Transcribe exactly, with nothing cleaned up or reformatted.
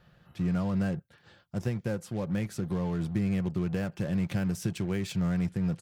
you know, and that I think that's what makes a grower is being able to adapt to any kind of situation or anything that's